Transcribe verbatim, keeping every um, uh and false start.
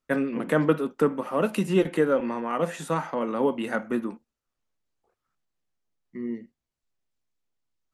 كان مكان بدء الطب، حوارات كتير كده، ما ما اعرفش صح ولا هو بيهبده. مم.